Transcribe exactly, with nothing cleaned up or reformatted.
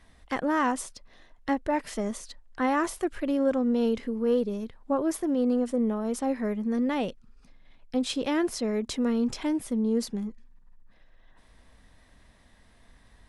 At last, at breakfast, I asked the pretty little maid who waited what was the meaning of the noise I heard in the night, and she answered to my intense amusement,